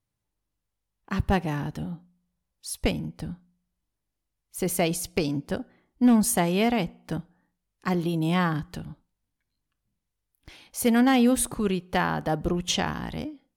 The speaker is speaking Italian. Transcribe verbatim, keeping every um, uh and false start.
Appagato, spento. Se sei spento, non sei eretto, allineato. Se non hai oscurità da bruciare,